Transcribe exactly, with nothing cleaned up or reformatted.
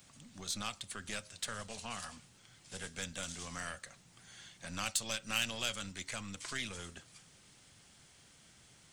was not to forget the terrible harm that had been done to America, and not to let nine eleven become the prelude